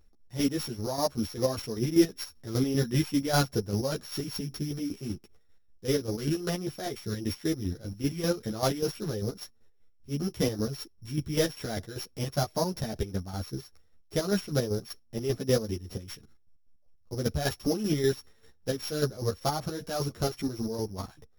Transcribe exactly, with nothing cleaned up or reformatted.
Hey, this is Rob from Cigar Store Idiots, and let me introduce you guys to Deluxe C C T V, Incorporated. They are the leading manufacturer and distributor of video and audio surveillance, hidden cameras, G P S trackers, anti-phone tapping devices, counter surveillance, and infidelity detection. Over the past twenty years, they've served over five hundred thousand customers worldwide.